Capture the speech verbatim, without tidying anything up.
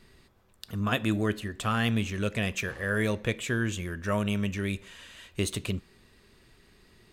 It might be worth your time as you're looking at your aerial pictures, your drone imagery, is to continue